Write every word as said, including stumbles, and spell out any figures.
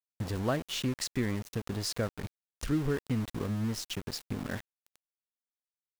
The delight she experienced at the discovery threw her into a mischievous humor.